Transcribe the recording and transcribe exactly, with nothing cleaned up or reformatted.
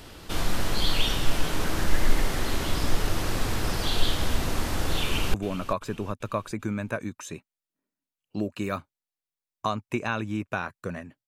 Vuonna kaksituhattakaksikymmentäyksi. Lukija Antti L J Pääkkönen.